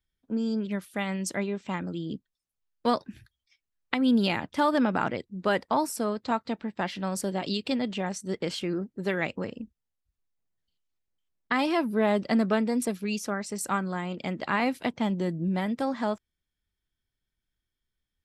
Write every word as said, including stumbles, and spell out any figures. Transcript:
mean your friends or your family, well, I mean, yeah, tell them about it, but also talk to a professional so that you can address the issue the right way. I have read an abundance of resources online and I've attended mental health